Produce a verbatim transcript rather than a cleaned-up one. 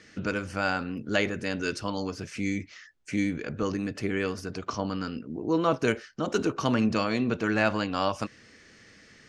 a bit of um, light at the end of the tunnel with a few few building materials that are coming, and well, not they're not that they're coming down, but they're leveling off. And